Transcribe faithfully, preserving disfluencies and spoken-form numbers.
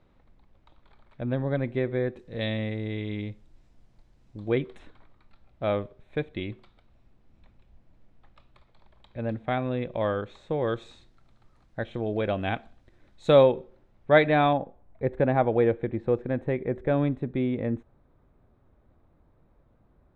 And then we're going to give it a weight of fifty. And then finally our source, actually we'll wait on that. So right now it's going to have a weight of fifty, so it's going to take, it's going to be in